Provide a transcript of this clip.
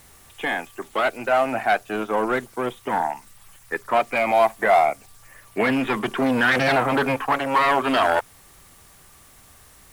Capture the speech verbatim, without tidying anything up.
chance to batten down the hatches or rig for a storm. It caught them off guard. Winds of between ninety and one hundred twenty miles an hour.